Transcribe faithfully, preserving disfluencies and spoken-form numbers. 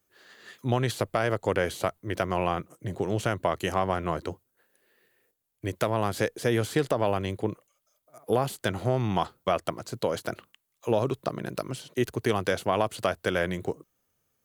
Monissa päiväkodeissa, mitä me ollaan niin kuin useampaakin havainnoitu, niin tavallaan se, se ei ole sillä tavalla niin kuin lasten homma välttämättä se toisten lohduttaminen tämmöisessä itkutilanteessa, vaan lapset ajattelee niin kuin